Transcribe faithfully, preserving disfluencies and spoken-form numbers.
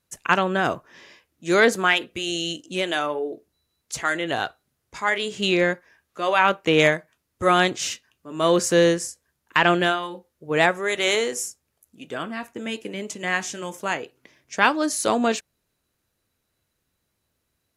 I don't know. Yours might be, you know, turn it up, party here, go out there, brunch, mimosas, I don't know, whatever it is. You don't have to make an international flight. Travel is so much